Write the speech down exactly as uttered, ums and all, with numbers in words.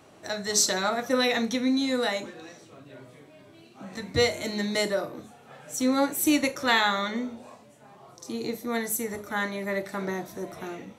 of the show. I feel like I'm giving you like the bit in the middle. So you won't see the clown. If you want to see the clown, you're going to come back for the clown.